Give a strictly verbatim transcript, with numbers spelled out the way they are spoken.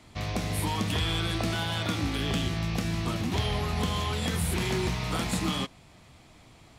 Forgetting night and day, but more and more you feel that's not